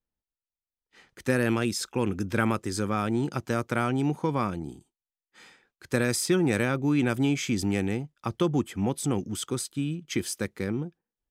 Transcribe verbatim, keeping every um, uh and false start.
které mají sklon k dramatizování a teatrálnímu chování, které silně reagují na vnější změny, a to buď mocnou úzkostí či vztekem,